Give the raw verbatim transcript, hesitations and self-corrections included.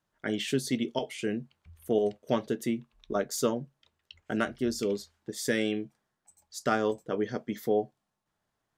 and you should see the option for quantity like so, and that gives us the same style that we had before.